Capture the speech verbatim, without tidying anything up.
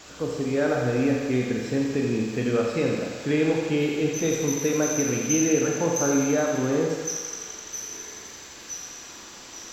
consideradas las medidas que presenta el Ministerio de Hacienda. Creemos que este es un tema que requiere responsabilidad, prudencia